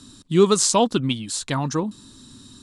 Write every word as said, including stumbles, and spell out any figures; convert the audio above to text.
You have assaulted me, you scoundrel!